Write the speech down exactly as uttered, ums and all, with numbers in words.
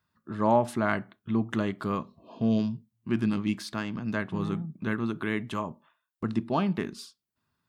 Raw flat looked like a home within a week's time, and that was a Mm. that was a great job. But the point is,